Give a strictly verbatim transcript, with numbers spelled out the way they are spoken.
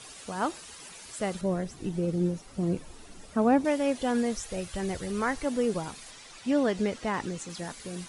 Well, said Horace, evading this point, however they've done this, they've done it remarkably well. You'll admit that, Missus Repton.